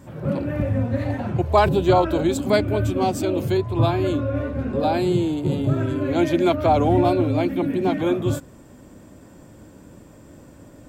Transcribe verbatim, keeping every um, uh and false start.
O parto de alto risco vai continuar sendo feito lá em, lá em, em Angelina Caron, lá, no, lá em Campina Grande do Sul.